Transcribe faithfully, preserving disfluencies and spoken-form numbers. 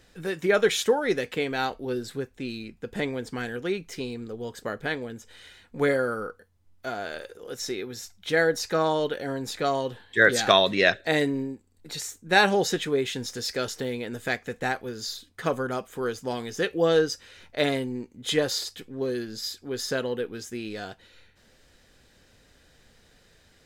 The the other story that came out was with the, the Penguins minor league team, the Wilkes-Barre Penguins, where, uh, let's see, it was Jared Skald, Aaron Skald. Jared yeah. Skald, yeah. And just that whole situation's disgusting, and the fact that that was covered up for as long as it was and just was was settled. It was the... Uh,